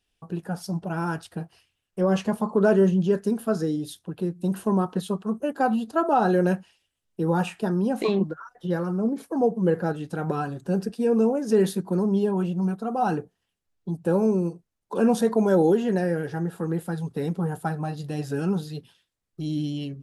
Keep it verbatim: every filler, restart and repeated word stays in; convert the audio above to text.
aplicação prática. Eu acho que a faculdade hoje em dia tem que fazer isso, porque tem que formar a pessoa para o mercado de trabalho, né? Eu acho que a minha Sim. faculdade, ela não me formou para o mercado de trabalho, tanto que eu não exerço economia hoje no meu trabalho. Então, eu não sei como é hoje, né? Eu já me formei faz um tempo, já faz mais de dez anos, e, e